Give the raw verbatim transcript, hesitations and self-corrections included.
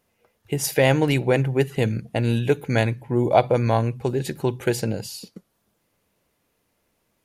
His family went with him and Luqman grew up among political prisoners.